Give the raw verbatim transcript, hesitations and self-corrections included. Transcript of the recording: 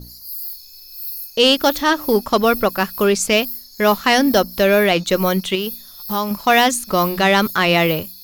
এই কথা সুখবৰ প্ৰকাশ কৰিছে ৰসায়ন দপ্তৰৰ ৰাজ্যমন্ত্ৰী হংসৰাজ গংগাৰাম আয়াৰে।